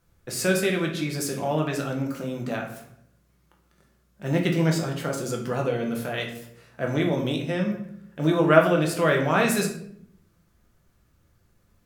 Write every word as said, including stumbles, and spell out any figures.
associated with Jesus in all of his unclean death. And Nicodemus, I trust, is a brother in the faith, and we will meet him, and we will revel in his story. And why is this